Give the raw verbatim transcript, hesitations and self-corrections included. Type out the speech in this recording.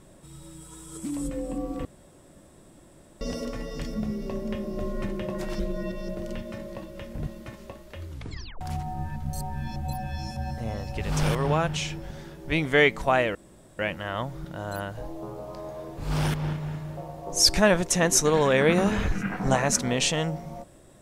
And get into Overwatch. Being very quiet right now. Uh, it's kind of a tense little area. Last mission.